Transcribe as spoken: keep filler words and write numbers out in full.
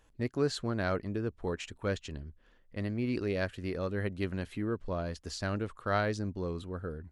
Nicholas went out into the porch to question him, and immediately after the elder had given a few replies, the sound of cries and blows were heard.